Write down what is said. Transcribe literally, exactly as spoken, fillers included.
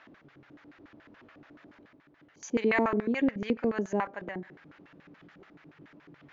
сериал мир дикого запада